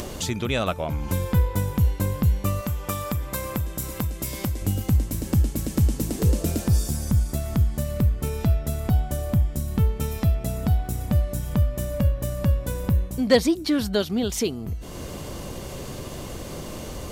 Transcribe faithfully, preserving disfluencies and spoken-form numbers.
Sintonia de la Com. Desitjos dos mil cinc.